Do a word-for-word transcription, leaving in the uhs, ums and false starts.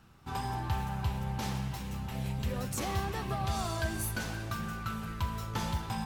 Your tender voice.